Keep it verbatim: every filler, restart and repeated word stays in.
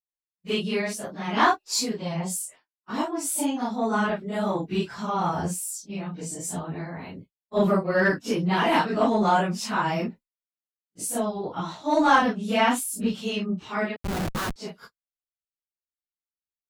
the years that led up to this, I was saying a whole lot of no because, you know, business owner and overworked and not having a whole lot of time. So a whole lot of yes became part of my active